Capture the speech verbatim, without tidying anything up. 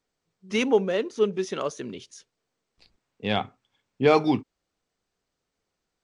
dem Moment so ein bisschen aus dem Nichts. Ja, ja gut.